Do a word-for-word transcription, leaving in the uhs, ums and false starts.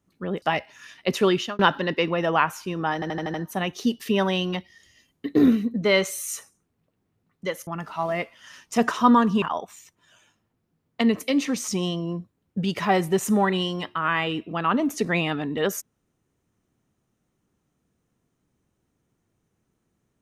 really, but it's really shown up in a big way the last few months. And I keep feeling this, this want to call it, to come on here health. And it's interesting because this morning I went on Instagram and just